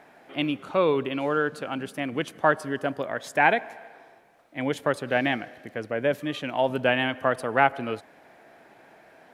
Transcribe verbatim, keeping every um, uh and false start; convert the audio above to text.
any code in order to understand which parts of your template are static and which parts are dynamic, because by definition, all the dynamic parts are wrapped in those